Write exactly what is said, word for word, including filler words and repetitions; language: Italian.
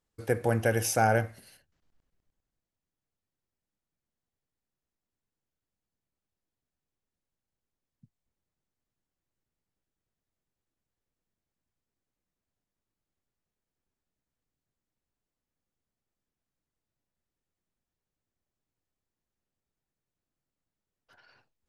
te può interessare.